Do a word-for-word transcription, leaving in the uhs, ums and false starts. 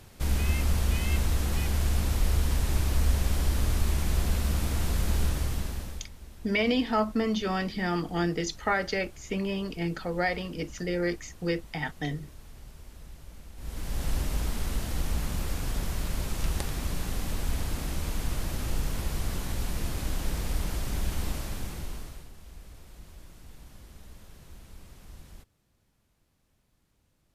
Manny Huffman joined him on this project, singing and co-writing its lyrics with Allen.